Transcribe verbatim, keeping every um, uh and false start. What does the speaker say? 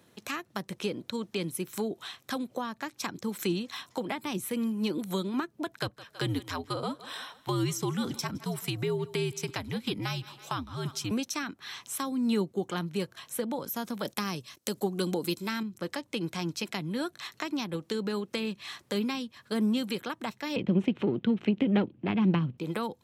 thác và thực hiện thu tiền dịch vụ thông qua các trạm thu phí cũng đã nảy sinh những vướng mắc bất cập cần được tháo gỡ. Với số lượng trạm thu phí bê o tê trên cả nước hiện nay khoảng hơn chín mươi trạm, sau nhiều cuộc làm việc giữa Bộ Giao thông Vận tải, Tổng cục Đường bộ Việt Nam với các tỉnh thành trên cả nước, các nhà đầu tư bê o tê, tới nay gần như việc lắp đặt các hệ thống dịch vụ thu phí tự động đã đảm bảo tiến độ.